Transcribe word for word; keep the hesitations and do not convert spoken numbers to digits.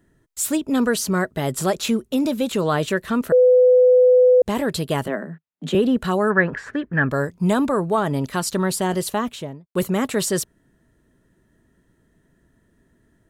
Sleep Number Smart Beds let you individualize your comfort better together. J D Power ranks Sleep Number number one in customer satisfaction with mattresses